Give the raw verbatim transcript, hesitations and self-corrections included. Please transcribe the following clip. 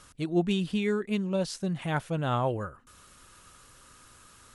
It will be here in less than half an hour.